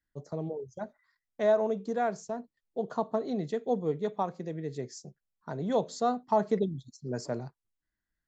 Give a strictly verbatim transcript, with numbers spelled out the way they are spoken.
tanımı olacak. Eğer onu girersen o kapan inecek, o bölgeye park edebileceksin. Hani yoksa park edemeyeceksin mesela.